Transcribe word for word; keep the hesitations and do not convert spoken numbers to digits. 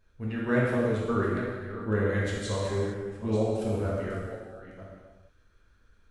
When your grandfather's buried, Ray answered softly, we'll all feel happier.